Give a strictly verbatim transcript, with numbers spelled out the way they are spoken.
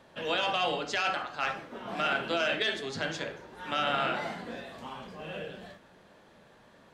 我要把我家打开，嗯，对，愿主成全，嗯。